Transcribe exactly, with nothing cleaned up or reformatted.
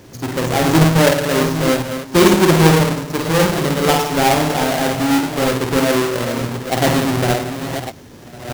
because I was in third place uh, basically the whole competition, and in the last round I, I beat uh, the guy uh, ahead of me.